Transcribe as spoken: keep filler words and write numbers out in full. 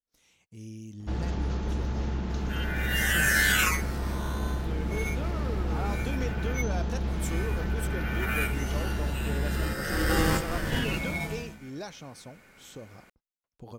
Et alors deux mille deux, à peut-être couture, plus que le double des autres. Donc euh, la semaine prochaine, sera deux mille deux et la chanson sera, pour